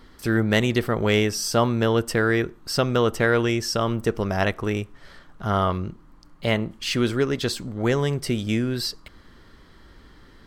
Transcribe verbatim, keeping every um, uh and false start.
through many different ways, some military, some militarily, some diplomatically. Um, and she was really just willing to use